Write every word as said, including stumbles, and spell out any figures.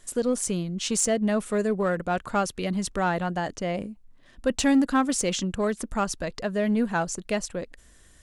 this little scene, she said no further word about Crosbie and his bride on that day, but turned the conversation towards the prospect of their new house at Guestwick.